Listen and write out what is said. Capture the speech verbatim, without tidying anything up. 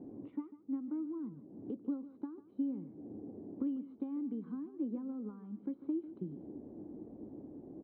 Track number one. It will stop here. Please stand behind the yellow line for safety.